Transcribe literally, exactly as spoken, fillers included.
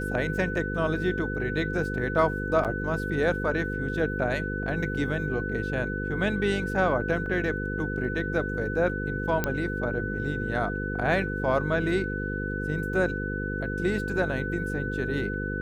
science and technology to predict the state of the atmosphere for a future time and given location. Human beings have attempted to predict the weather informally for a millennia and formally since the at least the nineteenth century.